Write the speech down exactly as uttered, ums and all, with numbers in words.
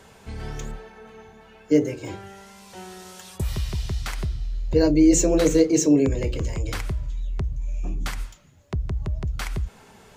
ये देखें। फिर अभी इस उंगली से इस उंगली में लेके जाएंगे।